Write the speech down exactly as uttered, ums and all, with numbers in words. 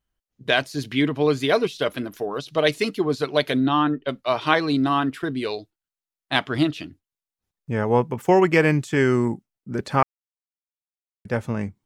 that's as beautiful as the other stuff in the forest. But I think it was like a non, a, a highly non-trivial apprehension. Yeah. Well, before we get into the top, definitely